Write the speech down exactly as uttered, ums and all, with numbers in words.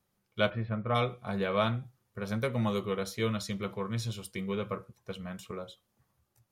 L'absis central, a llevant, presenta com a decoració una simple cornisa sostinguda per petites mènsules.